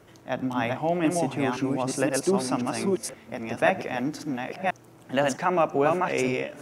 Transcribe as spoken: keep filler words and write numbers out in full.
at my home institution was let's do something in the back end. Let's come up with a